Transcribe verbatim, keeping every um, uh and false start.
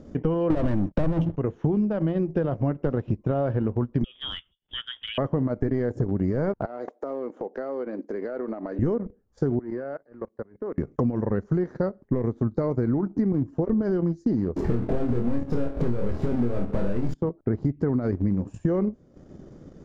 Lamentamos profundamente las muertes registradas en los últimos años. El trabajo en materia de seguridad ha estado enfocado en entregar una mayor seguridad en los territorios, como lo refleja los resultados del último informe de homicidios, el cual demuestra que la región de Valparaíso registra una disminución